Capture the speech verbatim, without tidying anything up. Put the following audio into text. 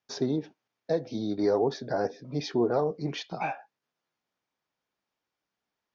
Wasif ad d-yili usenɛet n yisura imecṭaḥ.